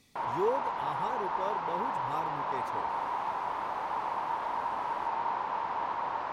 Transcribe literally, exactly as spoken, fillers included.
યોગ આહાર ઉપર બહુ જ ભાર મૂકે છે.